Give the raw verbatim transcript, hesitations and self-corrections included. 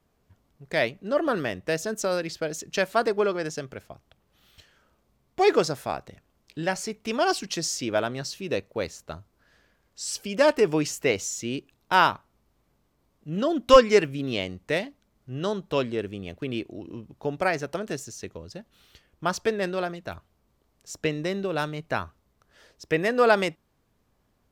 Ok? Normalmente, senza risparmiare, cioè fate quello che avete sempre fatto. Poi cosa fate? La settimana successiva, la mia sfida è questa. Sfidate voi stessi a non togliervi niente, non togliervi niente, quindi uh, comprare esattamente le stesse cose, ma spendendo la metà. Spendendo la metà. Spendendo la metà.